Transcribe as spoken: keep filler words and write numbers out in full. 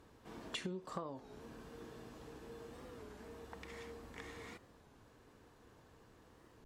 Too cold.